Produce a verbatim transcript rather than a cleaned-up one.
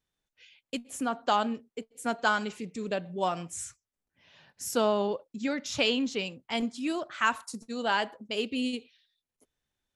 it's not done. It's not done if you do that once. So you're changing, and you have to do that maybe